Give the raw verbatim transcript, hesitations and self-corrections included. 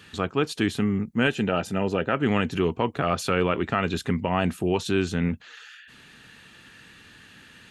was like, let's do some merchandise. And I was like, I've been wanting to do a podcast. So like we kind of just combined forces and